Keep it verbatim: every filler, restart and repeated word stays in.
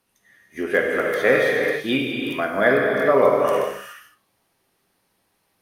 Josep Francesc i Manuel d'Alòs.